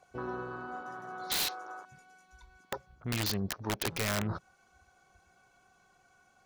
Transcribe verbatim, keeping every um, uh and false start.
Using wood again.